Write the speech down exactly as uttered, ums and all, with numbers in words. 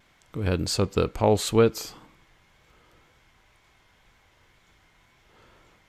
Go ahead and set the pulse width.